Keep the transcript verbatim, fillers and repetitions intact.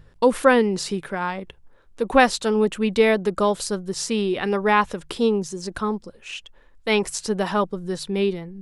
"O friends," he cried, "the quest on which we dared the gulfs of the sea and the wrath of kings is accomplished, thanks to the help of this maiden.